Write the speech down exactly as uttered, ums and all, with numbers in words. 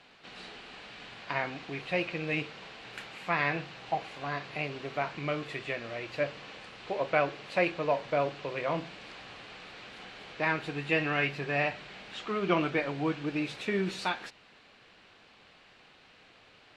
and we've taken the fan off that end of that motor generator, put a belt, taper lock belt pulley on, down to the generator there, screwed on a bit of wood with these two sacks